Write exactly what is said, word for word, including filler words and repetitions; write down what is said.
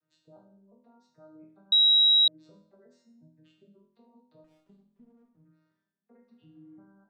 Stále otázkami a som presný ešte do toho tohto. Pretože má